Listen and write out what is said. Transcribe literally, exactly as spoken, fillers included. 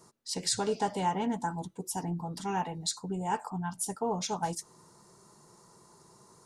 Sexualitatearen eta gorputzaren kontrolaren eskubideak onartzeko oso gaitz gara.